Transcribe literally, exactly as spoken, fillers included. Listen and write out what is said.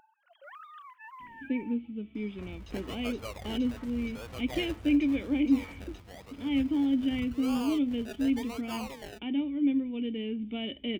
I think this is a fusion of, because I, honestly, I can't think of it right now. I apologize, I'm a little bit sleep deprived. I don't remember what it is, but it